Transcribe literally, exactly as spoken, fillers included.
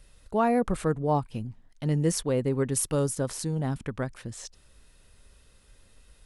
Squire preferred walking, and in this way they were disposed of soon after breakfast.